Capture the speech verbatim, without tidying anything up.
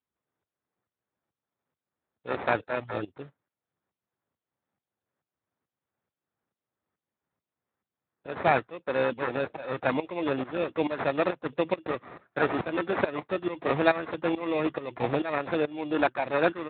Exactamente, exacto, pero pues, est- estamos como yo digo, conversando al respecto porque precisamente se ha visto lo que es el avance tecnológico, lo que es el avance del mundo y la carrera que uno